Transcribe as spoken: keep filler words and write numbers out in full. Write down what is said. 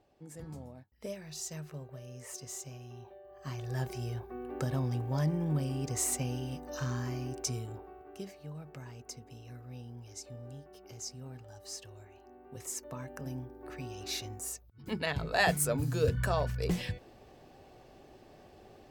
and more. There are several ways to say I love you, but only one way to say I do. Give your bride-to-be a ring as unique as your love story with Sparkling Creations. Now that's some good coffee.